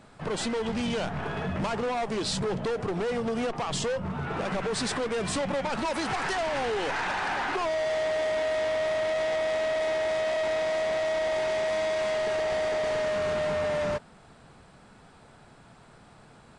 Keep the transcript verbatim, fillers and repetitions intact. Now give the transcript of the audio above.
Aproxima o Lulinha. Magno Alves cortou para o meio, Lulinha passou e acabou se escondendo. Sobrou Magno Alves, bateu! Gol!